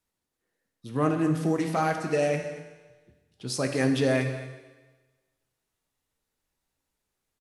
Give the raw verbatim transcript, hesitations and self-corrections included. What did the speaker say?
Was running in forty-five today, just like M J.